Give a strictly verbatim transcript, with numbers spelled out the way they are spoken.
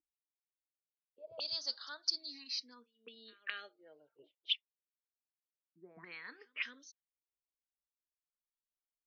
It is a continuation of the alveolar ridge. Then comes